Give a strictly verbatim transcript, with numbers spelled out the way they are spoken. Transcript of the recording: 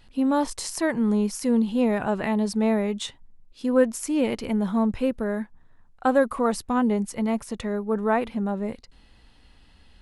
He must certainly soon hear of Anna's marriage. He would see it in the home paper. Other correspondents in Exeter would write him of it.